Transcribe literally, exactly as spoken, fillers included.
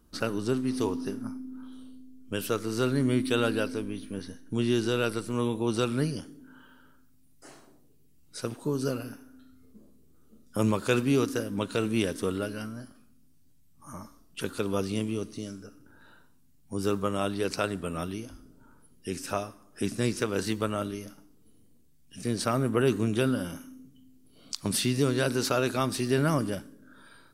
Sir उधर भी तो होते ना, मेरे साथ उधर नहीं, मैं भी चला जाता बीच में से, मुझे उधर आता, तुम लोगों को उधर नहीं है, सबको उधर है। और मकर भी होता है, मकर भी है तो अल्लाह जाने। हाँ, चक्करबाजियाँ भी होती हैं अंदर, उधर बना लिया था, नहीं बना लिया, एक था इतना ही था वैसे ही बना लिया। इतने इंसान में बड़े गुंजन हैं, हम सीधे हो जाए तो सारे काम सीधे ना हो जाए।